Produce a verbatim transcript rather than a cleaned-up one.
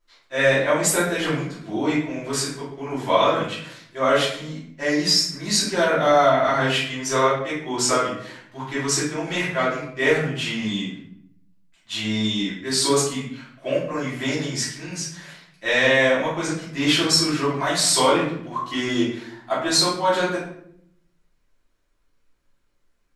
É, é uma estratégia muito boa e como você tocou no Valorant, eu acho que é isso, nisso que a, a, a Riot Games ela pecou, sabe? Porque você tem um mercado interno de, de pessoas que compram e vendem skins, é uma coisa que deixa o seu jogo mais sólido, porque a pessoa pode até